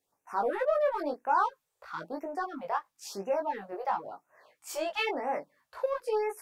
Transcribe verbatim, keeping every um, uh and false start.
바로 일 번을 보니까 답이 등장합니다. 지게발급이 나와요. 지게는 토지